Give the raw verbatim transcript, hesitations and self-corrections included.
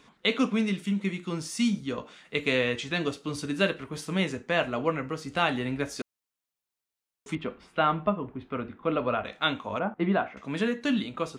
Ecco quindi il film che vi consiglio e che ci tengo a sponsorizzare per questo mese per la Warner Bros. Italia. Ringrazio l'ufficio stampa con cui spero di collaborare ancora e vi lascio, come già detto, il link qua sotto.